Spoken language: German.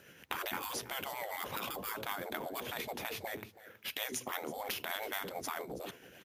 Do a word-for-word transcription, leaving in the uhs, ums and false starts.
Da der Ausbildung junger Facharbeiter in der Oberflächentechnik stets einen hohen Stellenwert in seinem Beruf